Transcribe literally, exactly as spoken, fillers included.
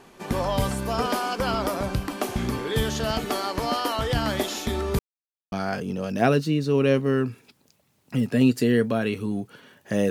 Uh, you know, analogies or whatever. And thanks to everybody who has